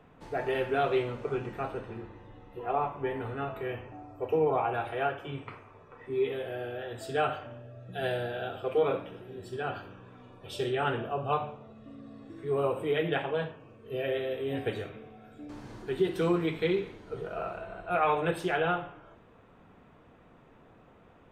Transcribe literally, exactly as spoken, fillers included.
بعد إبلاغي من قبل دكاترة العراق بأن هناك خطورة على حياتي في انسلاخ خطورة انسلاخ الشريان الأبهر وفي أي لحظة ينفجر، فجئت لكي أعرض نفسي على